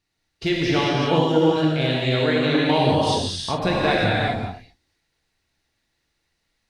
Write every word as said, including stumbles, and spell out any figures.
Kim Jong-un and the Iranian mullahs. I'll take that guy.